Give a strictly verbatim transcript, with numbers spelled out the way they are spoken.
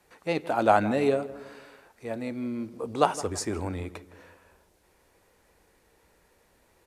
يعني بتاع العناية يعني بلحظة بيصير هونيك.